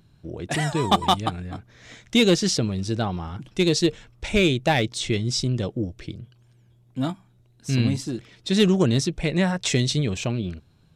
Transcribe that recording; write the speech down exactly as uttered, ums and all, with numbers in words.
我真对我一样这样。第二个是什么你知道吗？第二个是佩戴全新的物品。啊，什么意思？嗯、就是如果你是佩，那它全新有双引